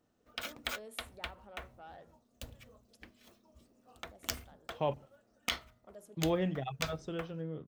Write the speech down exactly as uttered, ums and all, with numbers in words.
ist Japan auf jeden Fall. Das ist dann top. Und das wird Wohin Japan hast du da schon